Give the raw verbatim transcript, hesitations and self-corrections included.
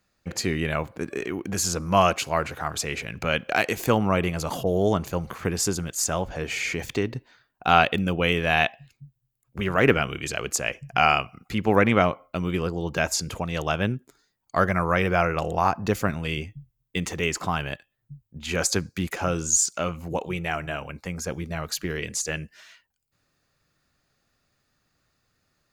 To, you know, it, it, this is a much larger conversation, but I, film writing as a whole and film criticism itself has shifted uh, in the way that we write about movies, I would say. Um, people writing about a movie like Little Deaths in twenty eleven are going to write about it a lot differently in today's climate, just to, because of what we now know and things that we've now experienced. And